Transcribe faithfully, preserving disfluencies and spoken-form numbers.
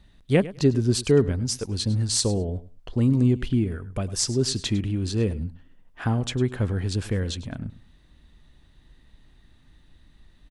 Yet did the disturbance that was in his soul plainly appear by the solicitude he was in how to recover his affairs again.